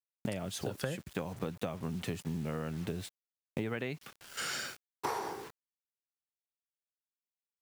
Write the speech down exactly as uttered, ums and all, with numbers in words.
Yeah, I just watched Darwin. Are you ready?